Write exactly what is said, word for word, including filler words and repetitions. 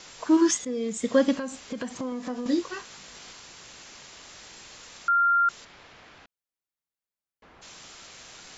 Du coup, c'est c'est quoi tes, pas tes passe-temps favoris, quoi?